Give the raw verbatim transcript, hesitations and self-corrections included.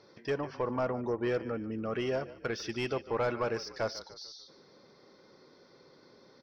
permitieron formar un gobierno en minoría presidido por Álvarez Cascos.